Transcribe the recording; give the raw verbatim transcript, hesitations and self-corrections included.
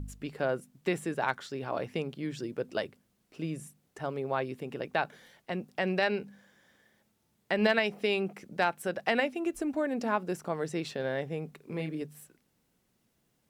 because this is actually how I think usually, but like, please tell me why you think it like that. And and then and then I think that's it. And I think it's important to have this conversation. And I think maybe it's